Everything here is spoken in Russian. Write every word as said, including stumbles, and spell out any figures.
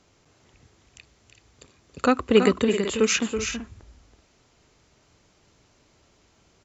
как приготовить суши